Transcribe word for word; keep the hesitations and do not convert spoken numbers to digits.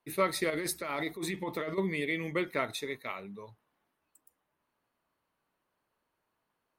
di farsi arrestare così potrà dormire in un bel carcere caldo.